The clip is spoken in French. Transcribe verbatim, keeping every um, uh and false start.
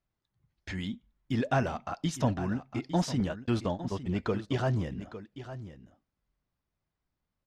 Puis, il alla à Istanbul et enseigna deux ans dans une école iranienne.